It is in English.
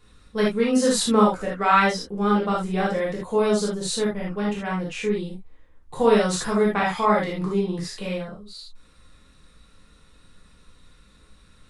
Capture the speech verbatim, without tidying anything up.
Like rings of smoke that rise one above the other, the coils of the serpent went around the tree, coils covered by hard and gleaming scales.